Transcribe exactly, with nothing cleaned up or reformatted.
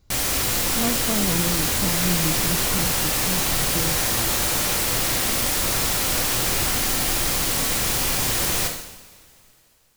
How far away is Samuel from Texas?